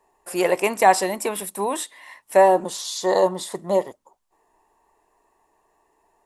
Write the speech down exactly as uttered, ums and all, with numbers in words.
فيها، لكن انت عشان انت ما شفتوش فمش مش في دماغك.